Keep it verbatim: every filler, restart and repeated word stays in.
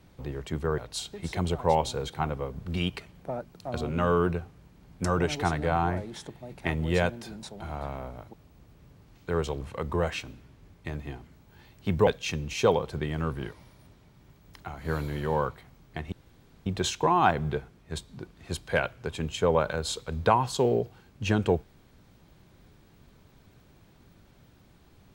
You're two very, he comes across as kind of a geek, but, um, as a nerd, nerdish kind of guy, and yet uh, there was a, aggression in him. He brought Chinchilla to the interview uh, here in New York, and he, he described his, his pet, the chinchilla, as a docile, gentle